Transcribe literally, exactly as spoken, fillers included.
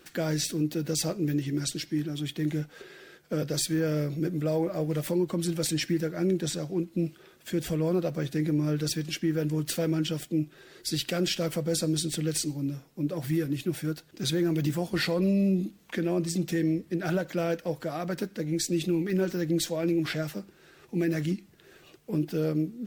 Geist und äh, das hatten wir nicht im ersten Spiel. Also ich denke, äh, dass wir mit dem blauen Auge davongekommen sind, was den Spieltag anging, dass er auch unten Fürth verloren hat. Aber ich denke mal, das wird ein Spiel werden, wo zwei Mannschaften sich ganz stark verbessern müssen zur letzten Runde. Und auch wir, nicht nur Fürth. Deswegen haben wir die Woche schon genau an diesen Themen in aller Klarheit auch gearbeitet. Da ging es nicht nur um Inhalte, da ging es vor allen Dingen um Schärfe, um Energie. Und ähm,